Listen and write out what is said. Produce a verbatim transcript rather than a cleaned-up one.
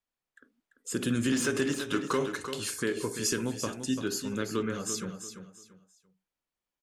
C'est une ville-satellite de Cork qui fait officiellement partie de son agglomération.